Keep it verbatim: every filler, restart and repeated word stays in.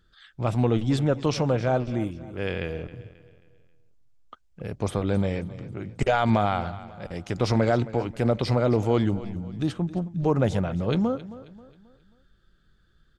βαθμολογείς μια τόσο μεγάλη ε, ε, πώς το λένε, γκάμα ε, και, τόσο μεγάλη, και ένα τόσο μεγάλο volume δίσκων που μπορεί να έχει ένα νόημα.